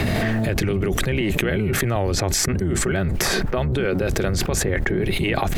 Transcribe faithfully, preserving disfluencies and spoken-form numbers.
Etterlot Bruckner likevel finalesatsen ufullendt, da han døde etter en spasertur i atten